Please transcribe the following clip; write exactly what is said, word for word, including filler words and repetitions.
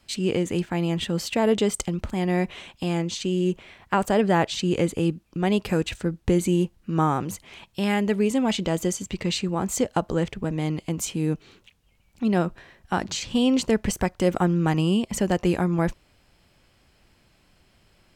She is a financial strategist and planner, and she, outside of that, she is a money coach for busy moms. And the reason why she does this is because she wants to uplift women and to, you know, uh, change their perspective on money so that they are more